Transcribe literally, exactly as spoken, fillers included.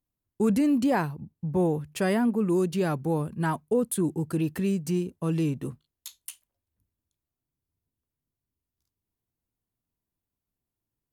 Ụdị ndị a bụ triangulu ojii abụọ na otu okirikiri dị ọlaedo.